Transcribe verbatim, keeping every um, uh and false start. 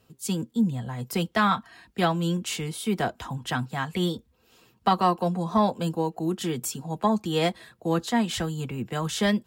近一年来最大，表明持续的通胀压力。报告公布后，美国股指期货暴跌，国债收益率飙升，